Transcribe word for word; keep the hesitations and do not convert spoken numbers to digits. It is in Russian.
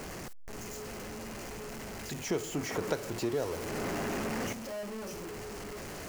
Ты чё, сучка, так потеряла?